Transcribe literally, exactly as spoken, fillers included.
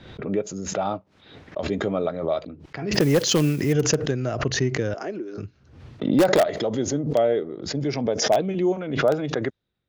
Und jetzt ist es da. Auf den können wir lange warten. Kann ich denn jetzt schon E-Rezepte in der Apotheke einlösen? Ja klar, ich glaube, wir sind bei, sind wir schon bei zwei Millionen? Ich weiß nicht, da gibt